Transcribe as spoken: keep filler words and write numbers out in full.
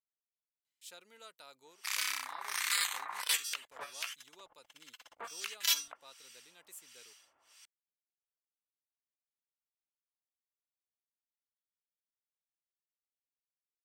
ಶರ್ಮಿಳಾ ಟಾಗೋರ್ ತನ್ನ ಮಾವನಿಂದ ದೈವೀಕರಿಸಲ್ಪಡುವ ಯುವ ಪತ್ನಿ ದೋಯಾ ಮೊಯಿ ಪಾತ್ರದಲ್ಲಿ ನಟಿಸಿದ್ದರು.